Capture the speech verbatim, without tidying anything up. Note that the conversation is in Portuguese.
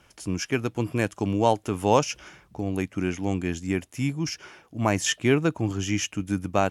no esquerda ponto net como o Alta Voz, com leituras longas de artigos, o Mais Esquerda, com registro de debate